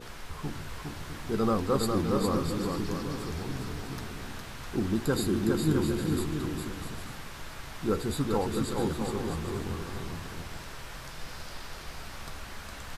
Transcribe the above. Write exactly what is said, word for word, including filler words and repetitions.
Det är den andra stunden. Olika studier gör att resultatet av